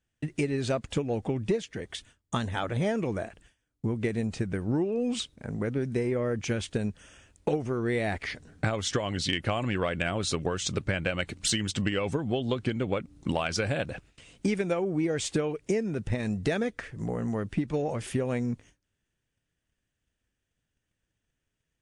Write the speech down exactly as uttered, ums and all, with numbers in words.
It is up to local districts on how to handle that. We'll get into the rules and whether they are just an overreaction. How strong is the economy right now as the worst of the pandemic seems to be over? We'll look into what lies ahead. Even though we are still in the pandemic, more and more people are feeling